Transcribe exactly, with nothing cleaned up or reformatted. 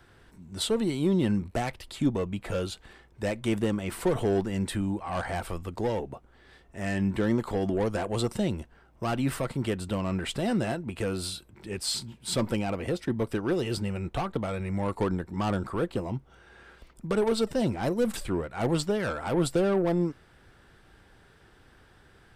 The Soviet Union backed Cuba because that gave them a foothold into our half of the globe. And during the Cold War, that was a thing. A lot of you fucking kids don't understand that because it's something out of a history book that really isn't even talked about anymore according to modern curriculum. But it was a thing. I lived through it. I was there. I was there when